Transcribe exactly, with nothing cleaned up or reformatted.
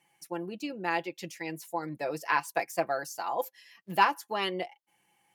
when we do magic to transform those aspects of ourselves, that's when